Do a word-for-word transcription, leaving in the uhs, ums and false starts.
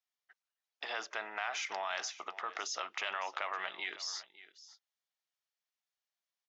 It has been nationalized for the purpose of general government use.